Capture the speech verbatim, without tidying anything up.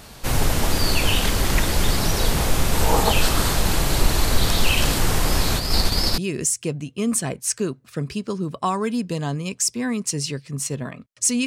Use give the inside scoop from people who've already been on the experiences you're considering, so you